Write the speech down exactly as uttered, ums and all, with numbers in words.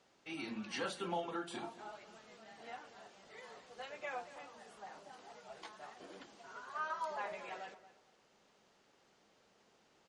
In just a moment or two. Yeah. Well, there we go.